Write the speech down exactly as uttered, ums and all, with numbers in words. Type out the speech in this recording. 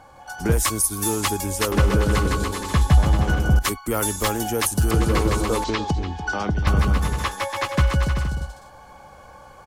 Blessings to those that deserve it. Ik ben niet bang, niet te doen.